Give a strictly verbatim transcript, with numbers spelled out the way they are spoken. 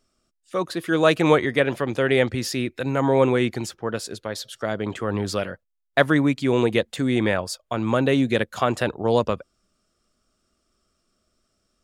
Folks, if you're liking what you're getting from thirty M P C, the number one way you can support us is by subscribing to our newsletter. Every week, you only get two emails. On Monday, you get a content roll-up of